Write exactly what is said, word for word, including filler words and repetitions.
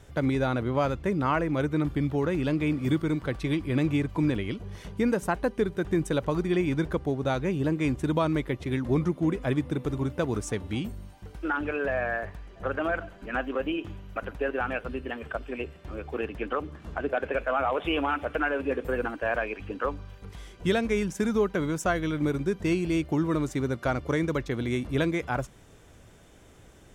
சட்டம் மீதான விவாதத்தை நாளை மறுதினம் பின்போட இலங்கையின் இருபெரும் கட்சிகள் இணங்கியிருக்கும் நிலையில் இந்த சட்ட திருத்தத்தின் சில பகுதிகளை எதிர்க்கப் போவதாக இலங்கையின் சிறுபான்மை கட்சிகள் ஒன்று கூடி அறிவித்திருப்பது குறித்த ஒரு செவ்வி. நாங்கள் பிரதமர், ஜனாதிபதி மற்றும் தேர்தல் ஆணையர் சந்தித்து நாங்கள் கருத்துக்களை கூறியிருக்கின்றோம். அதுக்கு அடுத்த கட்டமாக அவசியமான சட்ட நடவடிக்கை எடுப்பதற்கு நாங்கள் தயாராக இருக்கின்றோம். இலங்கையில் சிறுதோட்ட விவசாயிகளிடமிருந்து தேயிலையை கொள்வனவு செய்வதற்கான குறைந்தபட்ச விலையை இலங்கை அரசு